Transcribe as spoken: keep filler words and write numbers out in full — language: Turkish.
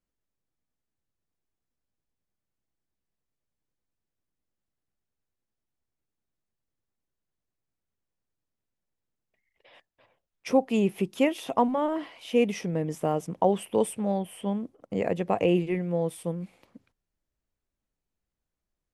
Çok iyi fikir ama şey düşünmemiz lazım. Ağustos mu olsun, ya acaba Eylül mü olsun?